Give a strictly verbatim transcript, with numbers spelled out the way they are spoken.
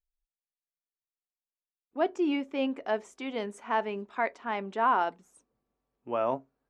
What do you think of students having part-time jobs? Well,